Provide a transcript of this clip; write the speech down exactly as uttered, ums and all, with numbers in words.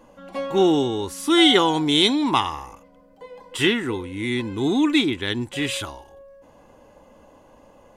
故虽有名马，只辱于奴隶人之手。